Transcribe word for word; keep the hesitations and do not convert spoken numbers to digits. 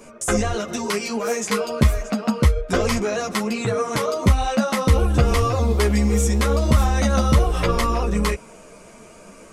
See, I love the way you wine slow. Girl, you better put it down. Oh, oh, oh, oh, baby, missing no.